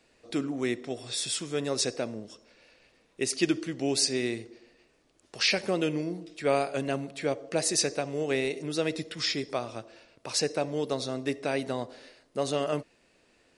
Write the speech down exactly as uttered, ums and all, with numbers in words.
te louer, pour se souvenir de cet amour. Et ce qui est de plus beau, c'est pour chacun de nous, tu as, un amour, tu as placé cet amour et nous avons été touchés par, par cet amour dans un détail, dans, dans un, un